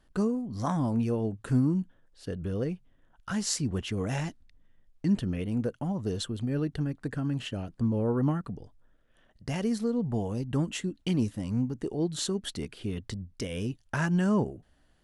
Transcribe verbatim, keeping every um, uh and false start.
"Go 'long, you old coon," said Billy. "I see what you're at," intimating that all this was merely to make the coming shot the more remarkable. "Daddy's little boy don't shoot anything but the old soap stick here to-day, I know."